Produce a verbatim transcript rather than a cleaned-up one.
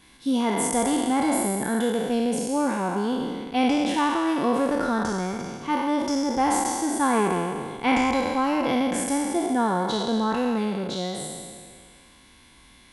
He had studied medicine under the famous Boerhaave, and in traveling over the continent, had lived in the best society, and had acquired an extensive knowledge of the modern languages.